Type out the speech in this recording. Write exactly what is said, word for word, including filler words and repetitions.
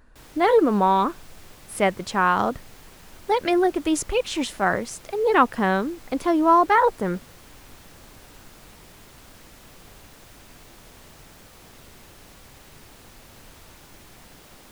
"No, Mamma," said the child. "Let me look at these pictures first, and then I'll come and tell you all about them."